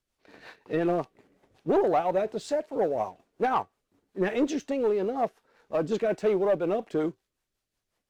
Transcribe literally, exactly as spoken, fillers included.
And uh, we'll allow that to set for a while. Now, now interestingly enough, I just got to tell you what I've been up to.